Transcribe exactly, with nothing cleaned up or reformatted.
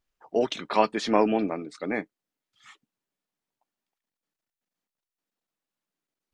大きく変わってしまうもんなんですかね。